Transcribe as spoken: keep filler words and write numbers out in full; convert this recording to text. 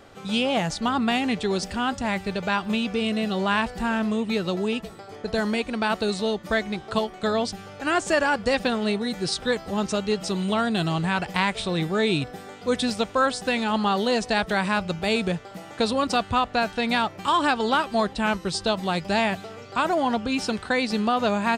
Yes, my manager was contacted about me being in a Lifetime Movie of the Week that they're making about those little pregnant cult girls, and I said I'd definitely read the script once I did some learning on how to actually read, which is the first thing on my list after I have the baby, because once I pop that thing out, I'll have a lot more time for stuff like that. I don't want to be some crazy mother who has